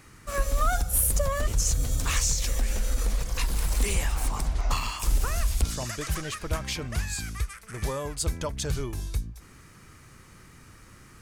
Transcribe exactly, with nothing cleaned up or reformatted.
It's mastery. Fearful art. From Big Finish Productions, the worlds of Doctor Who.